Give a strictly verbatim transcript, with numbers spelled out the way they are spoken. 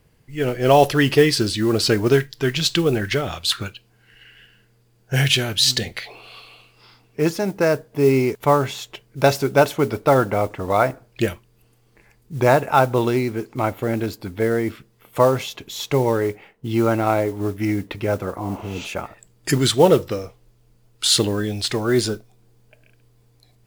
you know, in all three cases, you want to say, well, they're they're just doing their jobs, but their jobs stink. Isn't that the first? That's the, that's with the third doctor, right? Yeah. That, I believe, my friend, is the very first story you and I reviewed together on Pulled Shot. It was one of the Silurian stories that